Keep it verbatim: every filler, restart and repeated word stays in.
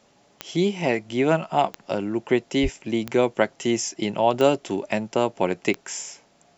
he had given up a lucrative legal practice in order to enter politics